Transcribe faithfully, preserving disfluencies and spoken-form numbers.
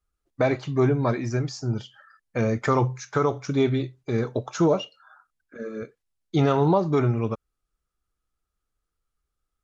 Belki bölüm var, izlemişsindir. Ee, Kör Okçu, Kör Okçu diye bir e, okçu var. Ee, inanılmaz bölümdür o da.